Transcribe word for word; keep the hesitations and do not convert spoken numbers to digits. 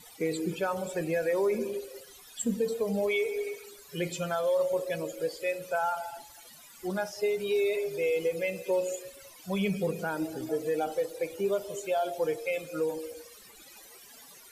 que escuchamos el día de hoy es un texto muy leccionador porque nos presenta una serie de elementos muy importantes. Desde la perspectiva social, por ejemplo,